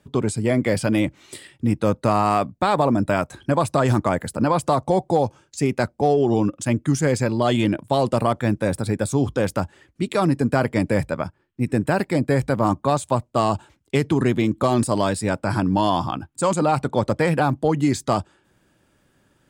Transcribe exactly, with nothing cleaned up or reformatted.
kulttuurissa Jenkeissä, niin, niin tota, päävalmentajat, ne vastaa ihan kaikesta. Ne vastaa koko siitä koulun, sen kyseisen lajin valtarakenteesta, siitä suhteesta. Mikä on niiden tärkein tehtävä? Niiden tärkein tehtävä on kasvattaa eturivin kansalaisia tähän maahan. Se on se lähtökohta. Tehdään pojista